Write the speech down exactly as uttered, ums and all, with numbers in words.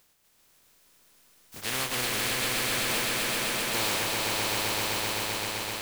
Yo no me acuerdo.